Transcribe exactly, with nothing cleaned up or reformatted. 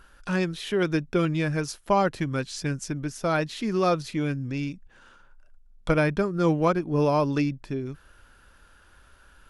I am sure that Doña has far too much sense, and besides, she loves you and me. But I don't know what it will all lead to.